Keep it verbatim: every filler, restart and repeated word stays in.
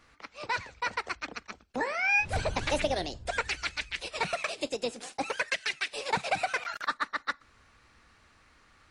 What? Despicable me.